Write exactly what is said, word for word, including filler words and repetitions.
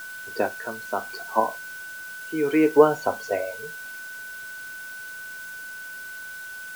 จากคำศัพท์เฉพาะที่เรียกว่าศัพท์แสง